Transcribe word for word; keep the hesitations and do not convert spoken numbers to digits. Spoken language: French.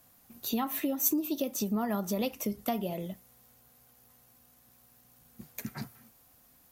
qui influencent significativement leur dialecte tagal.